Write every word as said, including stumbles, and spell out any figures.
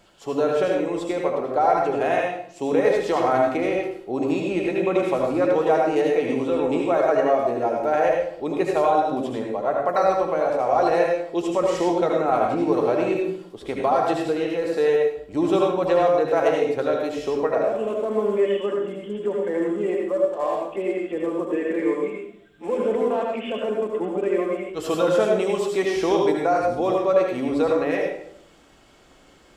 Sudarshan news के पत्रकार जो है सुरेश चौहान के, उन्हीं की इतनी बड़ी फर्जियत हो जाती है कि यूजर उन्हीं को ऐसा जवाब दे डालता है उनके सवाल पूछने पर। अटपटा सा तो पहला सवाल है, उस पर शो करना अजीब और गरीब, उसके बाद जिस तरीके से यूजरों को जवाब देता है एक झलक इस शो पर। लता मंगेशकर जी की जो फैमिली इस वक्त आपके चैनल को देख रही होगी, वो जरूर आपकी शक्ल को थूक रही होगी। तो सुदर्शन न्यूज के शो बिंदास बोल पर एक यूजर ने